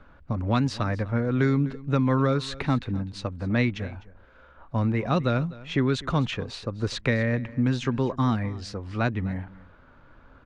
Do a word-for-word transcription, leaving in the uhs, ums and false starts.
On one side of her loomed the morose countenance of the Major. On the other she was conscious of the scared, miserable eyes of Vladimir.